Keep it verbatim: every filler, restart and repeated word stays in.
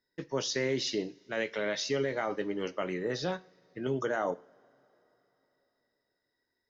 que posseeixin la declaració legal de minusvalidesa en un grau